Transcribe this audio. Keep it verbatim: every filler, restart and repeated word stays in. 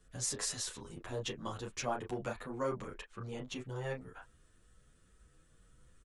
As successfully, Padgett might have tried to pull back a rowboat from the edge of Niagara.